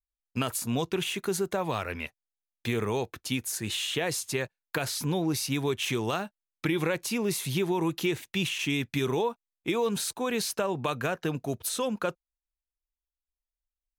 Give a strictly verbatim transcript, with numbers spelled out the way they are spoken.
надсмотрщика за товарами. Перо птицы счастья коснулось его чела, превратилось в его руке в пищее перо, и он вскоре стал богатым купцом, который